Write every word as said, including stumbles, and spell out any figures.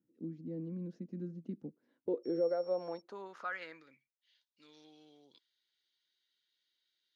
os de anime no sentido de, tipo... Pô, eu jogava muito Fire Emblem no...